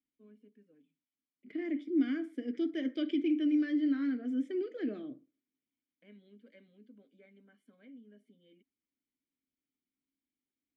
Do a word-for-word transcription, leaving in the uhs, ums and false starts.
esse episódio. Cara, que massa! Eu tô, eu tô aqui tentando imaginar o negócio, vai ser muito legal. É muito, é muito bom. E a animação é linda, assim, ele